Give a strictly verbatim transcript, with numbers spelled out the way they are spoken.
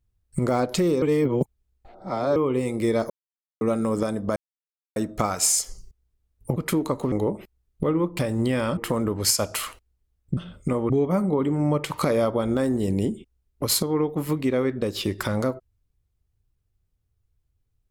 ng'ate leebo alala olengera olwa Northern Bypass. Okutuuka ku ngo waliwo kanya tondo busatu. Bw'oba ng'oli mu mmotoka ya bwannannyini osobola okuvugirawo eddakiika nga